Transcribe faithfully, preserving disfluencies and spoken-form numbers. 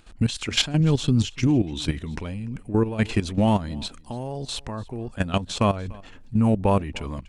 Mister Samuelson's jewels, he complained, were like his wines, all sparkle and outside no body to them.